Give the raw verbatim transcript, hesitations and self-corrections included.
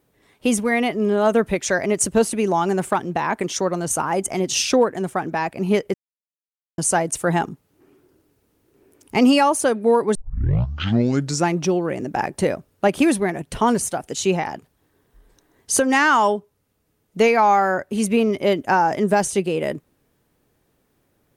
He's wearing it in another picture, and it's supposed to be long in the front and back and short on the sides, and it's short in the front and back, and it's the sides for him. And he also wore was designed jewelry in the bag too. Like, he was wearing a ton of stuff that she had. So now they are, he's being uh, investigated